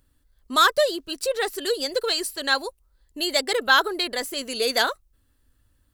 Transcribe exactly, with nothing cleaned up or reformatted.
మాతో ఈ పిచ్చి డ్రెస్సులు ఎందుకు వేయిస్తున్నావు? నీ దగ్గర బాగుండే డ్రెస్ ఏదీ లేదా?